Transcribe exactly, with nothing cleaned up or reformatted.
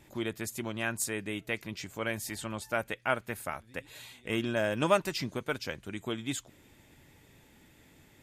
cui le testimonianze dei tecnici forensi sono state artefatte, e il novantacinque per cento di quelli discussi